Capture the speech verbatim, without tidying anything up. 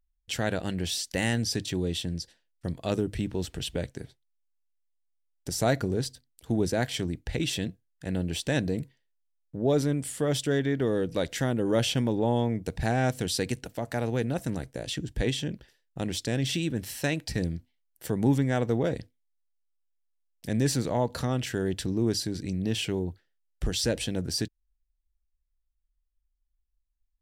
try to understand situations from other people's perspectives. The cyclist, who was actually patient and understanding, wasn't frustrated or like trying to rush him along the path or say, get the fuck out of the way. Nothing like that. She was patient, understanding. She even thanked him for moving out of the way. And this is all contrary to Lewis's initial perception of the situation.